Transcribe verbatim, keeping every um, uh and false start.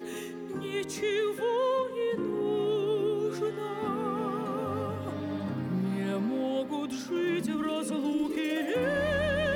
ничего не нужно. Не могут жить в разлуке.